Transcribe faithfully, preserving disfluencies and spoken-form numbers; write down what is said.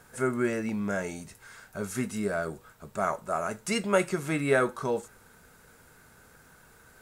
never really made a video about that. I did make a video called